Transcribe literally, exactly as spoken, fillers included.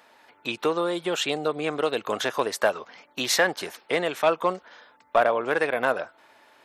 Y todo ello siendo miembro del Consejo de Estado, y Sánchez en el Falcon para volver de Granada.